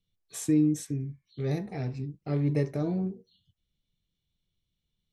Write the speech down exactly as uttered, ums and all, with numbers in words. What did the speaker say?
Sim, sim, verdade. A vida é tão.